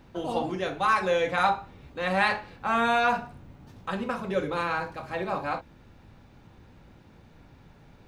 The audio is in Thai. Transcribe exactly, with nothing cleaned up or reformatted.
โอ้ขอบคุณอย่างมากเลยครับนะฮะอ่าอันนี้มาคนเดียวหรือมากับใครหรือเปล่าครับ